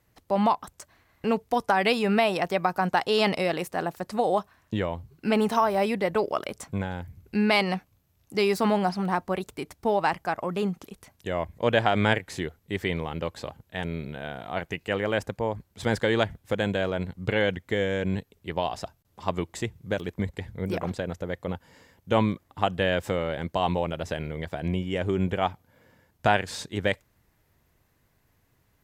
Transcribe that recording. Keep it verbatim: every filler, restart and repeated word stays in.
på mat. Nu pottar det ju mig att jag bara kan ta en öl istället för två. Ja. Men inte har jag ju det dåligt. Nej. Men det är ju så många som det här på riktigt påverkar ordentligt. Ja, och det här märks ju i Finland också. En uh, artikel jag läste på Svenska Yle, för den delen, brödkön i Vasa har vuxit väldigt mycket under ja. de senaste veckorna. De hade för en par månader sedan ungefär niohundra pers i veckan